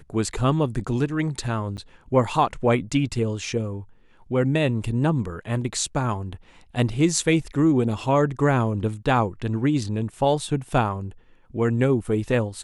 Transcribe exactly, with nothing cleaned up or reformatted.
was come of the glittering towns where hot white details show, where men can number and expound, and his faith grew in a hard ground of doubt and reason and falsehood found, where no faith else